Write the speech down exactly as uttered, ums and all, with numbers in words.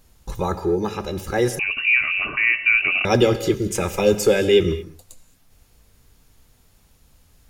Hochvakuum hat ein freies radioaktiven Zerfall zu erleben.